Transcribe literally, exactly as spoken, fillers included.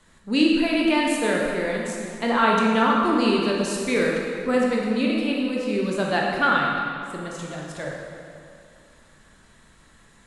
We prayed against their appearance, and I do not believe that the spirit who has been communicating with you was of that kind, said Mister Dempster.